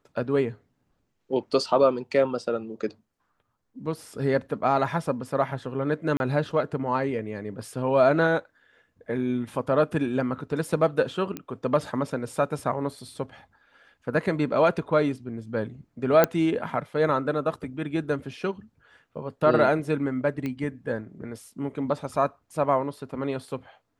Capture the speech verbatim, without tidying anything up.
ادويه. وبتصحى بقى من كام مثلا وكده؟ بص، هي بتبقى على حسب بصراحه، شغلانتنا ملهاش وقت معين يعني. بس هو انا الفترات اللي لما كنت لسه ببدأ شغل كنت بصحى مثلا الساعة تسعة ونص الصبح، فده كان بيبقى وقت كويس بالنسبة لي. دلوقتي حرفيا عندنا ضغط كبير جدا في الشغل، فبضطر امم. أنزل من بدري جدا، من الس... ممكن بصحى الساعة سبعة ونص تمانية الصبح.